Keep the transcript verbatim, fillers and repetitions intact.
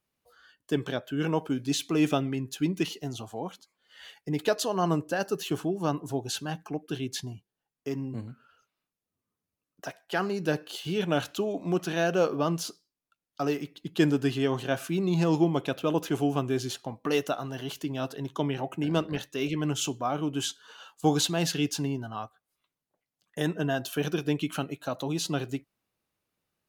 temperaturen op je display van min twintig enzovoort. En ik had zo aan een tijd het gevoel van, volgens mij klopt er iets niet. En mm-hmm. dat kan niet dat ik hier naartoe moet rijden, want allee, ik, ik kende de geografie niet heel goed, maar ik had wel het gevoel van, deze is compleet de andere richting uit. En ik kom hier ook niemand meer tegen met een Subaru, dus volgens mij is er iets niet in de haak. En een eind verder denk ik van, ik ga toch eens naar die